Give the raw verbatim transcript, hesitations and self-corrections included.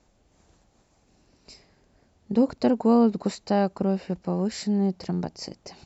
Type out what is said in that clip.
доктор голод густая кровь и повышенные тромбоциты